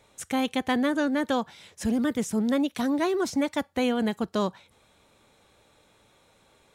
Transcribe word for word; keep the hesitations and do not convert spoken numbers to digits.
使い方などなど、それまでそんなに考えもしなかったようなことを